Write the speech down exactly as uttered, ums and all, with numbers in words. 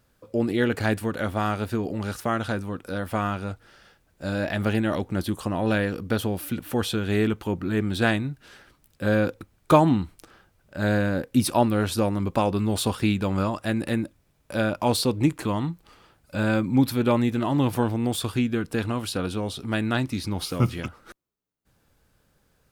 oneerlijkheid wordt ervaren, veel onrechtvaardigheid wordt ervaren. Uh, en waarin er ook natuurlijk gewoon allerlei best wel forse reële problemen zijn. Uh, kan uh, iets anders dan een bepaalde nostalgie dan wel. En, en uh, als dat niet kan, uh, moeten we dan niet een andere vorm van nostalgie er tegenover stellen, zoals mijn nineties nostalgia.